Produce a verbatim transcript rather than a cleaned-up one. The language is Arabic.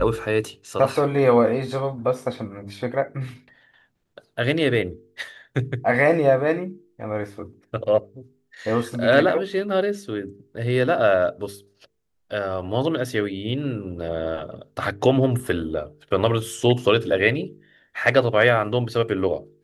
قوي في حياتي طب الصراحه. تقول لي هو ايه الجواب بس عشان ما عنديش فكرة. اغاني ياباني. اغاني ياباني يا نهار اسود. اه. هي وصلت بيك آه، لا لكده؟ مش يا نهار اسود، هي لا بص. آه معظم الاسيويين آه تحكمهم في ال... في نبره الصوت وطريقه الاغاني حاجه طبيعيه عندهم بسبب اللغه.